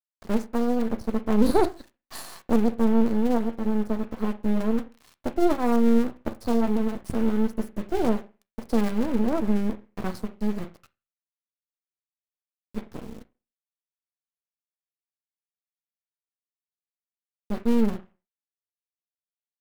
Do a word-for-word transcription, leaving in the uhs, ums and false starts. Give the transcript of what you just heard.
terus pengen yang kesulitan lagi pengen ini lagi pengen cari perhatian. Tapi ya kalau percaya banget sama mistis itu ya percayanya dia dirasuki gitu. Gitu. Jadi